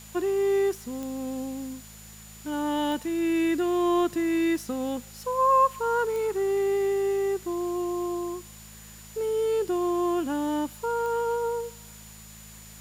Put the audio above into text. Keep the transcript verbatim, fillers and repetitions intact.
Por isso, latido ti so, so fa mi re do, mi do la fa.